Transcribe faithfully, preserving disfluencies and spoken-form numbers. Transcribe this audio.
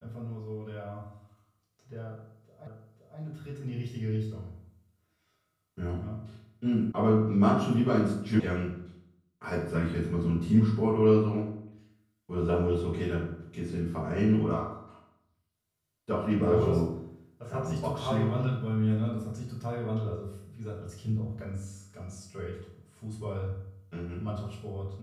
einfach nur so der, der eine Tritt in die richtige Richtung. Ja. ja. Mhm. Aber magst du lieber ins Gym gern, halt, sag ich jetzt mal, so einen Teamsport oder so? Oder sagen würdest, okay, dann gehst du in den Verein oder doch lieber ja, so. Das, das hat sich total gewandelt bei mir, ne? Das hat sich total gewandelt. Also, wie gesagt, als Kind auch ganz, ganz straight. Fußball, mhm. Mannschaftssport,